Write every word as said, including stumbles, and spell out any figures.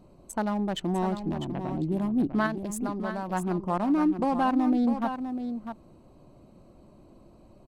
سلام به شما شنوندگان گرامی. من اسلام زاده و همکارانم با برنامه این هفته